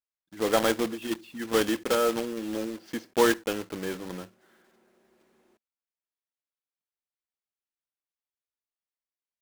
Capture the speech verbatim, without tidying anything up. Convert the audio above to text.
jogar mais objetivo ali pra não, não se expor tanto mesmo, né?